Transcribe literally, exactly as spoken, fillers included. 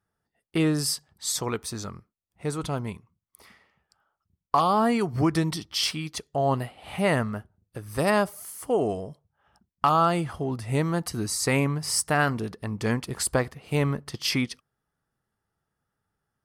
is solipsism. Here's what I mean. I wouldn't cheat on him, therefore I hold him to the same standard and don't expect him to cheat